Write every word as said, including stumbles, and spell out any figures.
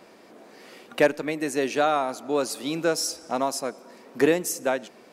Quero também desejar as boas-vindas à nossa grande cidade